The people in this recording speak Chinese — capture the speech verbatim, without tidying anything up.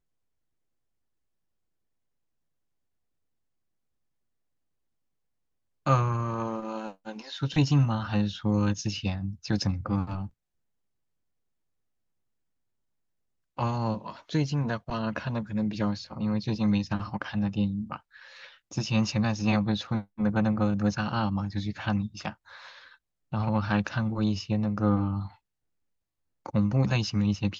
呃，你是说最近吗？还是说之前就整个？哦，最近的话看的可能比较少，因为最近没啥好看的电影吧。之前前段时间不是出那个那个哪吒二嘛，就去看了一下，然后还看过一些那个恐怖类型的一些